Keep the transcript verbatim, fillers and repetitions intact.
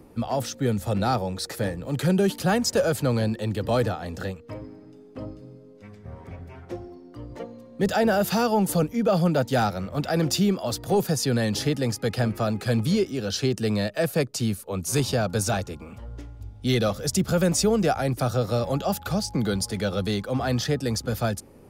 im Aufspüren von Nahrungsquellen und können durch kleinste Öffnungen in Gebäude eindringen. Mit einer Erfahrung von über hundert Jahren und einem Team aus professionellen Schädlingsbekämpfern können wir Ihre Schädlinge effektiv und sicher beseitigen. Jedoch ist die Prävention der einfachere und oft kostengünstigere Weg, um einen Schädlingsbefall zu